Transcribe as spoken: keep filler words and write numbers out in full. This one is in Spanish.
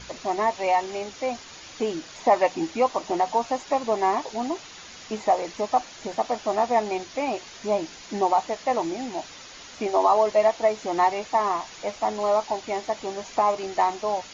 La persona realmente sí se arrepintió, porque una cosa es perdonar uno y saber si esa, si esa persona realmente hey, no va a hacerte lo mismo, si no va a volver a traicionar esa, esa nueva confianza que uno está brindando